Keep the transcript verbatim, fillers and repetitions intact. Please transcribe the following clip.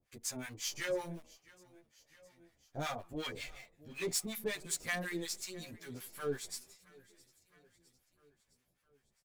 Good times, Joe. Oh boy, the Knicks defense was carrying this team through the first